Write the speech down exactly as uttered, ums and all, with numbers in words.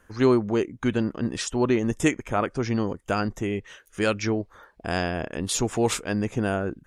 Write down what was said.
really w- good in, in the story, and they take the characters, you know, like Dante, Virgil, uh, and so forth, and they kind of